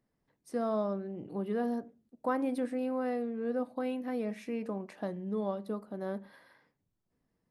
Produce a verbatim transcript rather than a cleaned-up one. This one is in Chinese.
就我觉得关键就是因为我觉得婚姻它也是一种承诺，就可能。